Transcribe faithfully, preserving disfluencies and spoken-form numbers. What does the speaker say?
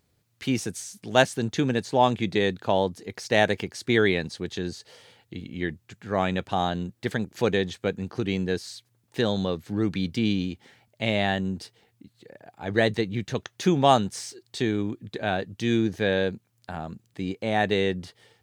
piece that's less than two minutes long you did called Ecstatic Experience, which is you're drawing upon different footage, but including this film of Ruby Dee. And I read that you took two months to uh, do the um, the added